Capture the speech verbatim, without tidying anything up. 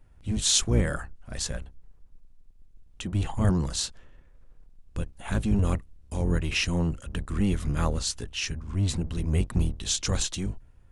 "You swear," I said, "to be harmless, but have you not already shown a degree of malice that should reasonably make me distrust you?"